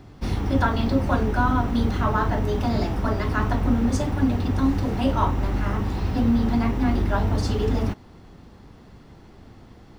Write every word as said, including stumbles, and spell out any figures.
คือตอนนี้ทุกคนก็มีภาวะแบบนี้กันหลายๆคนนะคะแต่คุณไม่ใช่คนเดียวที่ต้องถูกให้ออกนะคะยังมีพนักงานอีกร้อยกว่าชีวิตเลยค่ะ